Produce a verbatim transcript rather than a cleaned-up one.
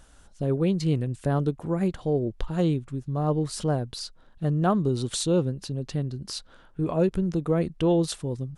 They went in and found a great hall paved with marble slabs, and numbers of servants in attendance, who opened the great doors for them